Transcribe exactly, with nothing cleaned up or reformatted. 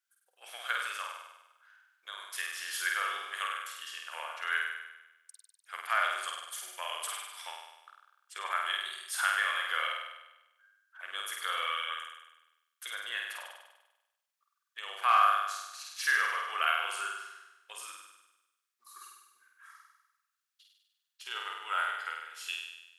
哦，还有这种那种紧急时刻，如果没有人提醒的话，就会很怕有这种出包的状况，所以我还没还没有那个还没有这个这个念头，因为我怕去了回不来，或是或是去了回不来的可能性。